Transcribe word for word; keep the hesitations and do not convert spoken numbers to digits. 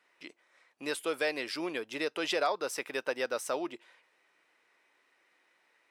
Nestor Werner Júnior, diretor-geral da Secretaria da Saúde,